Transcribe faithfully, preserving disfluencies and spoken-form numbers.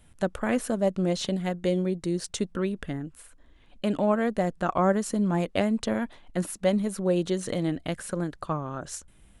The price of admission had been reduced to threepence, in order that the artisan might enter and spend his wages in an excellent cause.